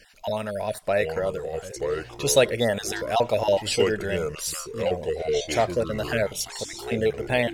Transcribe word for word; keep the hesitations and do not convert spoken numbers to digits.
on or off bike on or otherwise. Or bike Just or like, again, is there alcohol, sugar like, drinks, again, you know, alcohol, chocolate in the house, clean out the pants?